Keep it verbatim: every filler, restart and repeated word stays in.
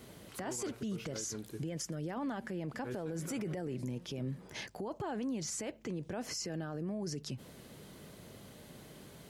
Tas ir Pīters, viens no jaunākajiem kapelas Dziga dalībniekiem. Kopā viņi ir septiņi profesionāli mūziķi.